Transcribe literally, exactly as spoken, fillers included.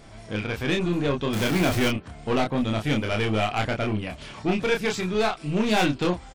el referéndum de autodeterminación o la condonación de la deuda a Cataluña. Un precio sin duda muy alto